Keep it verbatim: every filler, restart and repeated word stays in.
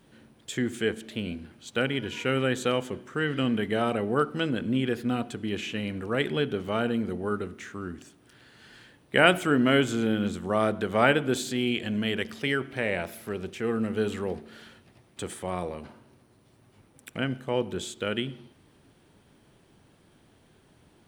two fifteen, study to show thyself approved unto God, a workman that needeth not to be ashamed, rightly dividing the word of truth. God, through Moses and his rod, divided the sea and made a clear path for the children of Israel to follow. I am called to study